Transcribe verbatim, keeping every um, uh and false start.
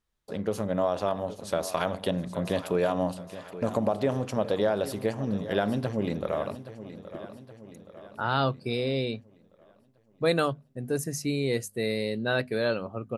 incluso aunque no vayamos, o sea, sabemos quién, con quién estudiamos, nos compartimos mucho material, así que es un, el ambiente es muy lindo, la verdad. Ah, ok. Bueno, entonces sí, este, nada que ver a lo mejor con